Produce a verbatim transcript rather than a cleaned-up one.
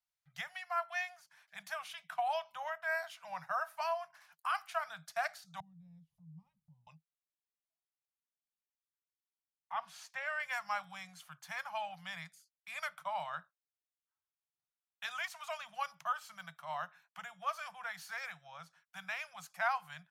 give me my wings until she called DoorDash on her phone. I'm trying to text DoorDash from my phone. I'm staring at my wings for ten whole minutes in a car. At least it was only one person in the car, but it wasn't who they said it was. The name was Calvin.